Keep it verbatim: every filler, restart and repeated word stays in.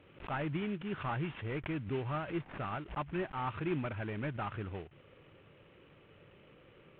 قائدین کی خواہش ہے کہ دوحہ اس سال اپنے آخری مرحلے میں داخل ہو۔